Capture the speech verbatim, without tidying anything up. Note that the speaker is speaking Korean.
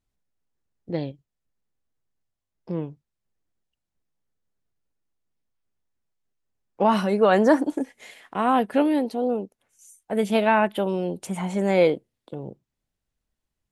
네. 음. 와, 이거 완전, 아, 그러면 저는, 아, 근데 제가 좀 제 자신을 좀